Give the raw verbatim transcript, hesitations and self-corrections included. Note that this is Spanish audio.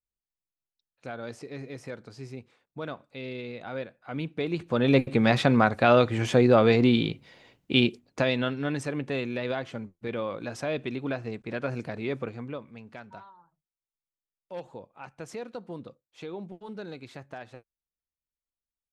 Claro, es, es- es cierto, sí, sí. Bueno, eh, a ver, a mí pelis, ponele que me hayan marcado, que yo haya ido a ver y, y está bien, no, no necesariamente de live action, pero la saga de películas de Piratas del Caribe, por ejemplo, me encanta. Ojo, hasta cierto punto. Llegó un punto en el que ya está, ya